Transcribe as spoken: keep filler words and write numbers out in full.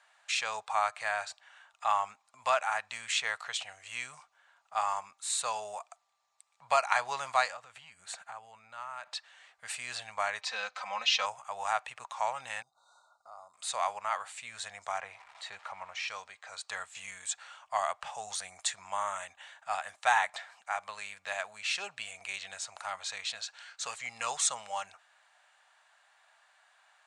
show, podcast, um, but I do share Christian view. Um, so, but I will invite other views. I will not refuse anybody to come on a show. I will have people calling in. Um, so I will not refuse anybody to come on a show because their views are opposing to mine. Uh, in fact, I believe that we should be engaging in some conversations. So if you know someone